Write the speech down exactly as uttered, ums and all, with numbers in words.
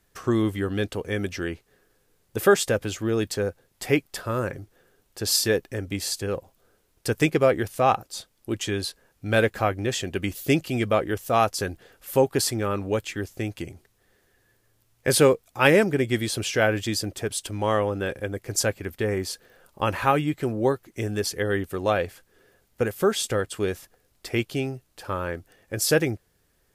improve your mental imagery, the first step is really to take time to sit and be still, to think about your thoughts, which is metacognition, to be thinking about your thoughts and focusing on what you're thinking. And so I am going to give you some strategies and tips tomorrow and the, and the consecutive days on how you can work in this area of your life. But it first starts with taking time and setting